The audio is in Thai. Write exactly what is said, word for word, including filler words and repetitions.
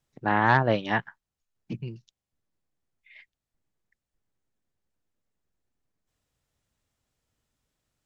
นะอะไรอย่างเงี้ย